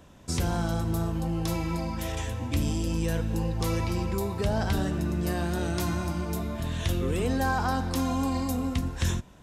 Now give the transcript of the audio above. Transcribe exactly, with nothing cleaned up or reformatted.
Samamu, biarpun pedih dugaannya, rela aku